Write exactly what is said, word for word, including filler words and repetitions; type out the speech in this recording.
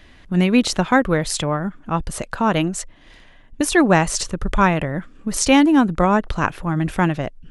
When they reached the hardware store, opposite Cotting's, Mister West, the proprietor, was standing on the broad platform in front of it,